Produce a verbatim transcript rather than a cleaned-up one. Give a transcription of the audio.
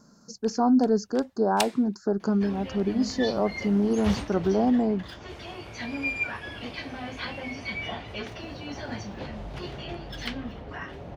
ist besonders gut geeignet für kombinatorische Optimierungsprobleme.